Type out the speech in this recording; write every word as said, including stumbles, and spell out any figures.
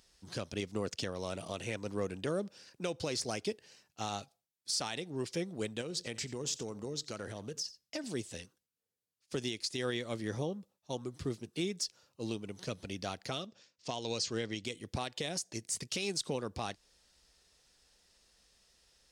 Company of North Carolina on Hamlin Road in Durham. No place like it. Uh, siding, roofing, windows, entry doors, storm doors, gutter helmets, everything for the exterior of your home. Home improvement needs, aluminum company dot com. Follow us wherever you get your podcast. It's the Canes Corner Podcast.